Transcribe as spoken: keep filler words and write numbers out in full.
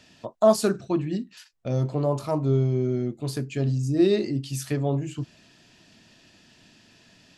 un seul produit euh, qu'on est en train de conceptualiser et qui serait vendu sous